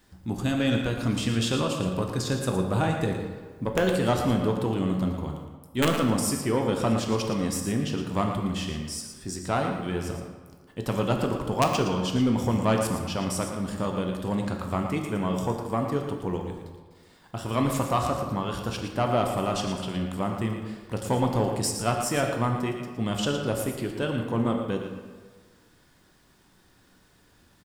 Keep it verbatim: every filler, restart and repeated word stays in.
ברוכים הבאים לפרק חמישים ושלוש של הפודקאסט של צרות בהייטק. בפרק אירחנו את דוקטור יונתן כהן. יונתן הוא ה-סי טי או ואחד משלושת המייסדים של Quantum Machines, פיזיקאי ויזם. את עבודת הדוקטורט שלו השלים במכון ויצמן, שם עסק במחקר באלקטרוניקה קוונטית ומערכות קוונטיות טופולוגיות. החברה מפתחת את מערכת השליטה וההפעלה של מחשבים קוונטיים, פלטפורמת האורקסטרציה הקוונטית, ומאפשרת להפיק יותר מכל מעבד.